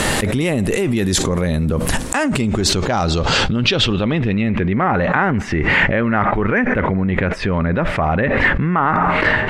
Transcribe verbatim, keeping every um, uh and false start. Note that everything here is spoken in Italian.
cliente e via discorrendo. Anche in questo caso non c'è assolutamente niente di male, anzi è una corretta comunicazione da fare, ma